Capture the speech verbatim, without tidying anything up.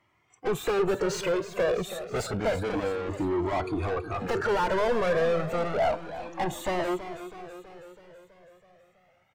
And say with a straight face. That's a good video of the Iraqi helicopter. The collateral murder video. And say,